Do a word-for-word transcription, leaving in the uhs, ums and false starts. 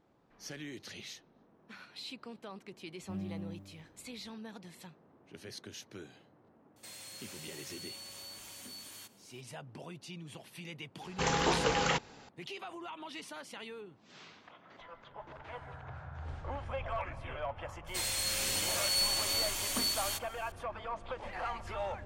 Salut, Trish. Je suis contente que tu aies descendu la nourriture. Ces gens meurent de faim. Je fais ce que je peux. Il faut bien les aider. Ces abrutis nous ont refilé des pruneaux. Mais qui va vouloir manger ça, sérieux? Ouvrez grand les yeux, Empire City. L'image que vous voyez a été prise par une caméra de surveillance Petit Ground Zero.